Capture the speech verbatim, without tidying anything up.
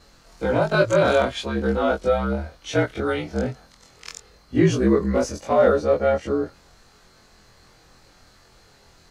They're not that bad, actually. They're not uh, checked or anything. Usually what messes tires up after